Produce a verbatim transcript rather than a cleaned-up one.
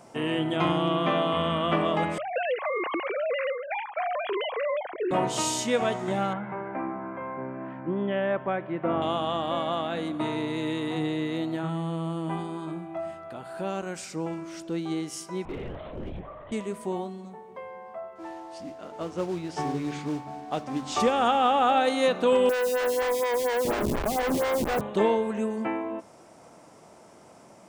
Нощего дня не покидай меня. Как хорошо, что есть небесный телефон. Зову и слышу, отвечает он. Готовлю